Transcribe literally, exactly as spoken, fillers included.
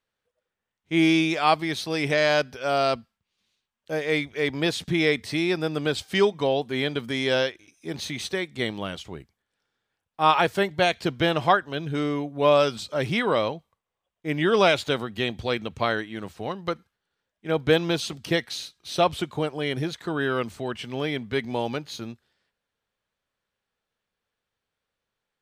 He obviously had uh, a, a missed P A T and then the missed field goal at the end of the uh, N C State game last week. Uh, I think back to Ben Hartman, who was a hero in your last ever game played in a Pirate uniform. But, you know, Ben missed some kicks subsequently in his career, unfortunately, in big moments. And